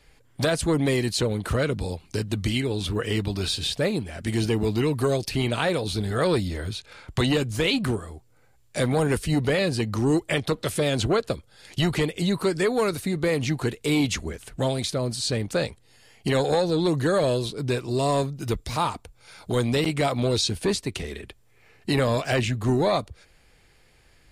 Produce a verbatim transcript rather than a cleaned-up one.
That's what made it so incredible that the Beatles were able to sustain that, because they were little girl teen idols in the early years, but yet they grew. And one of the few bands that grew and took the fans with them. You can, you could, they were one of the few bands you could age with. Rolling Stones, the same thing. You know, all the little girls that loved the pop, when they got more sophisticated, you know, as you grew up,